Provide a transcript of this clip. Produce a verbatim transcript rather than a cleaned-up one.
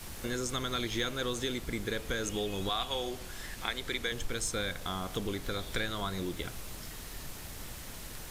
Nezaznamenali žiadne rozdiely pri drepe s voľnou váhou, ani pri bench presse a to boli teda trénovaní ľudia.